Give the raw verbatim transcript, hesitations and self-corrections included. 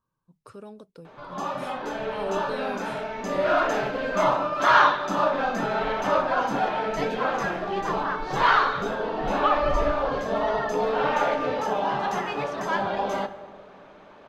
어, 그런 것도 있구나. 아, 오늘 어,